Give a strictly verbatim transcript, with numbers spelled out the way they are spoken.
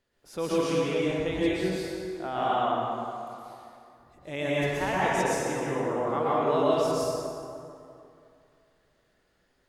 social, social media pages, um, and tag us in your work. I would love